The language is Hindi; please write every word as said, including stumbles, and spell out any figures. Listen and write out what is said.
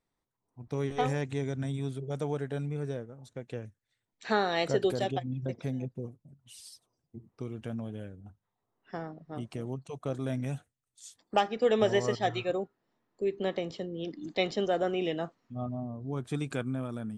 तो ये हाँ। है कि अगर नहीं यूज होगा तो वो रिटर्न भी हो जाएगा, उसका क्या है। हाँ, ऐसे कट दो चार करके नहीं पैकेट लेके। रखेंगे तो तो रिटर्न हो जाएगा। हाँ हाँ ठीक है, हाँ। वो तो कर लेंगे। बाकी थोड़े मजे से और शादी करो, कोई इतना टेंशन नहीं, टेंशन ज्यादा नहीं लेना। हाँ, वो एक्चुअली करने वाला नहीं